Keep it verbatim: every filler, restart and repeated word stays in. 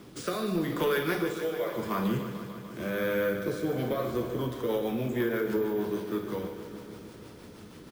Psalmu i kolejnego słowa, kochani. To słowo bardzo krótko omówię, bo to tylko